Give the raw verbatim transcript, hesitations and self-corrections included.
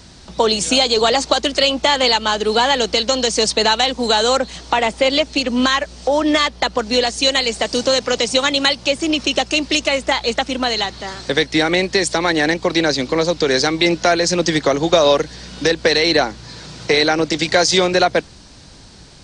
Policía llegó a las cuatro y treinta de la madrugada al hotel donde se hospedaba el jugador para hacerle firmar un acta por violación al Estatuto de Protección Animal. ¿Qué significa, qué implica esta, esta firma del acta? Efectivamente, esta mañana en coordinación con las autoridades ambientales se notificó al jugador del Pereira eh, la notificación de la persona